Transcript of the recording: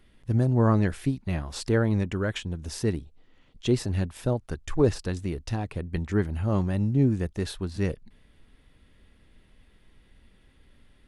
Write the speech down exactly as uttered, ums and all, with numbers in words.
The men were on their feet now, staring in the direction of the city. Jason had felt the twist as the attack had been driven home and knew that this was it.